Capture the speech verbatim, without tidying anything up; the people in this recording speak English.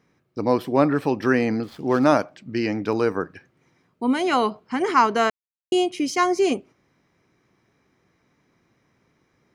The most wonderful dreams were not being delivered. 我们有很好的去相信